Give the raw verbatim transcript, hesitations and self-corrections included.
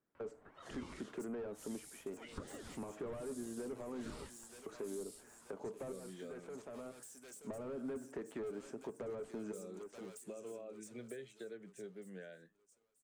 Türk kültürüne yansımış bir şey. Mafyavari dizileri falan çok seviyorum. Ya Kurtlar Vadisi desem sana, bana ne, ne tepki verirsin? Kurtlar Vadisi'ni Kurtlar Vadisi'ni beş kere bitirdim yani.